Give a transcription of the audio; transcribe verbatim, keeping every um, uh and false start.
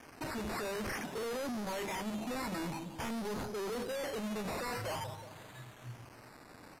teachers aided more than piano and was delivered in the circle.